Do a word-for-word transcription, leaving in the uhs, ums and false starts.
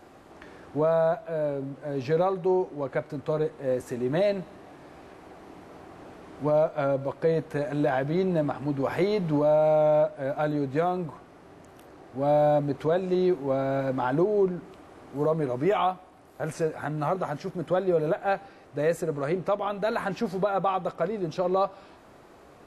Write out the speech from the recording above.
وجيرالدو وكابتن طارق سليمان وبقيه اللاعبين محمود وحيد واليو ديانج ومتولي ومعلول ورامي ربيعه. هل النهارده هنشوف متولي ولا لا؟ ده ياسر ابراهيم طبعا، ده اللي هنشوفه بقى بعد قليل ان شاء الله